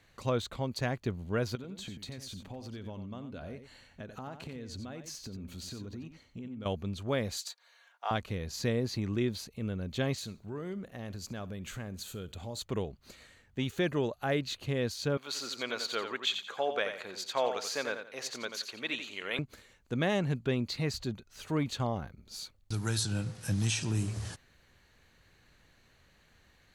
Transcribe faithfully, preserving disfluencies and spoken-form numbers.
Close contact of residents who tested positive on Monday at Arcare's Maidstone facility in Melbourne's West. Arcare says he lives in an adjacent room and has now been transferred to hospital. The Federal Aged Care Services Minister Richard Colbeck has told a Senate Estimates Committee hearing the man had been tested three times. The resident initially